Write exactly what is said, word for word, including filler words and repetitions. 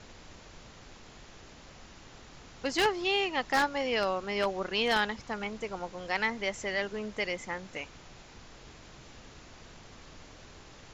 Pues yo bien acá medio, medio aburrida, honestamente, como con ganas de hacer algo interesante.